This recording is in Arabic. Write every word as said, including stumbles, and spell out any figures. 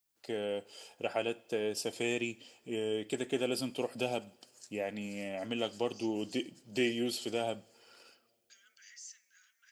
آه، رحلات آه، سفاري. آه، كده كده لازم تروح دهب، يعني اعمل لك برضو دي, دي يوز في دهب.